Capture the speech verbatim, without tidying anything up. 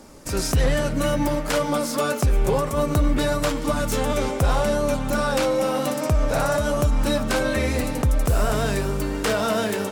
Сосед на мокром асфальте в порванном белом платье. Таяла, таяла, таяла ты вдали. Таял, таял.